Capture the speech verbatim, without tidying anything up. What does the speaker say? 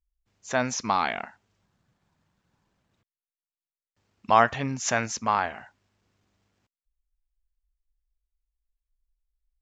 Sensmeyer, Martin Sensmeyer.